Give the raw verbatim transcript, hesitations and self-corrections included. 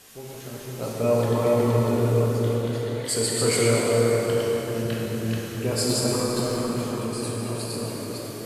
That bell um, says pressure out there. Gas is